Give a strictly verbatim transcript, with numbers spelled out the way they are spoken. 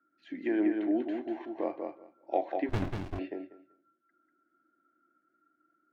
zu ihrem Tod fruchtbar, auch die Weibchen.